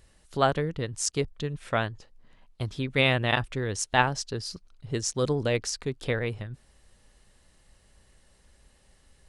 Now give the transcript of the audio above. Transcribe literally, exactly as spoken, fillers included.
fluttered and skipped in front, and he ran after as fast as his little legs could carry him.